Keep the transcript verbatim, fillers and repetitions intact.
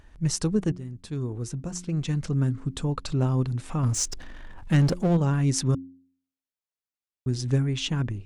Mister Witherdale, too, was a bustling gentleman who talked loud and fast, and all eyes were was very shabby.